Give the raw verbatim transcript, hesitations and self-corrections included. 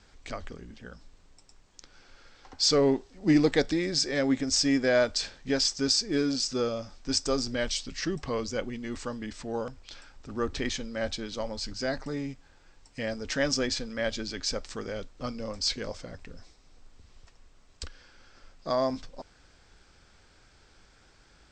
calculated here. So we look at these and we can see that yes, this is the this does match the true pose that we knew from before. The rotation matches almost exactly, and the translation matches except for that unknown scale factor. Um,